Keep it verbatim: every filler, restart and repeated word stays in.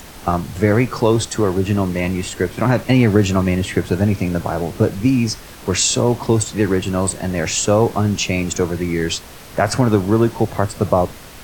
um, very close to original manuscripts. We don't have any original manuscripts of anything in the Bible, but these were so close to the originals, and they're so unchanged over the years. That's one of the really cool parts of the